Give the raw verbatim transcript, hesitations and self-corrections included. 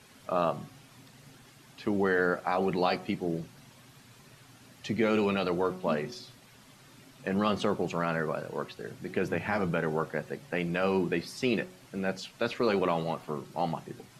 um, to where I would like people to go to another workplace and run circles around everybody that works there because they have a better work ethic. They know, they've seen it. And that's, that's really what I want for all my people.